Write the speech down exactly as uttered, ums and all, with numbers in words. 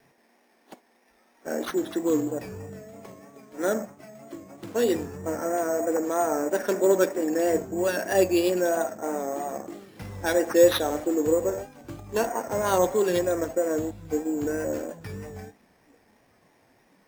Eh, giusto, Gold. تمام. طيب انا بدل ما ادخل برودكت هناك واجي هنا اعمل سيرش على كل برودكت، لا انا على طول هنا مثلا في